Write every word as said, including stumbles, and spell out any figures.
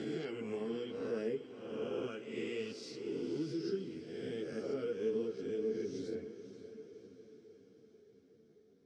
What is... Who's the tree? I thought it looked, it looked interesting.